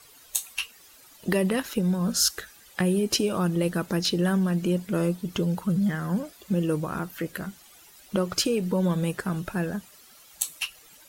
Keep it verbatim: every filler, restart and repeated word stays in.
Gaddafi Mosque aye tye ot lega pa cilam madit loyo ki tung kunyango me lobo Afrika dok tye i boma me Kampala.